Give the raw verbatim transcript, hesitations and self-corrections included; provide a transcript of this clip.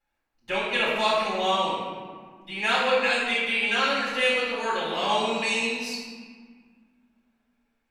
Don't get a fucking loan. Do you not what? Do you not understand what the word alone means?